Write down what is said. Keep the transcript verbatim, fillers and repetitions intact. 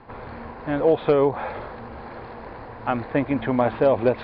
And also I'm thinking to myself, let's